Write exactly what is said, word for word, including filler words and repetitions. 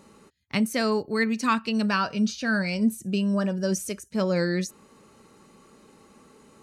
And so we're going to be talking about insurance being one of those six pillars.